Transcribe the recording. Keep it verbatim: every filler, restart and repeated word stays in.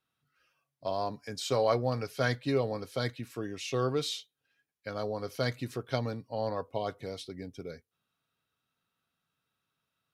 Um, and so I want to thank you. I want to thank you for your service, and I want to thank you for coming on our podcast again today.